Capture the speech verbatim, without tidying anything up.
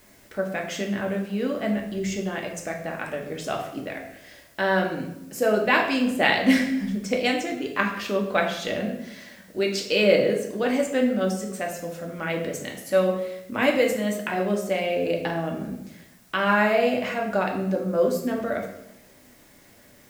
perfection out of you, and you should not expect that out of yourself either. Um, so that being said, to answer the actual question, which is what has been most successful for my business. So my business, I will say, um, I have gotten the most number of